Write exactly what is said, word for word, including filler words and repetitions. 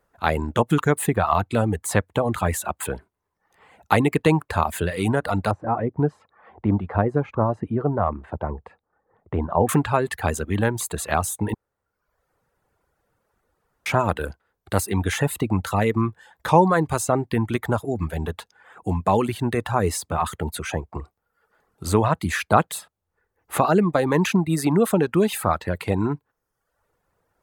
Ein doppelköpfiger Adler mit Zepter und Reichsapfel. Eine Gedenktafel erinnert an das Ereignis, dem die Kaiserstraße ihren Namen verdankt. Den Aufenthalt Kaiser Wilhelms der Erste. in Schade, dass im geschäftigen Treiben kaum ein Passant den Blick nach oben wendet, um baulichen Details Beachtung zu schenken. So hat die Stadt, vor allem bei Menschen, die sie nur von der Durchfahrt her kennen,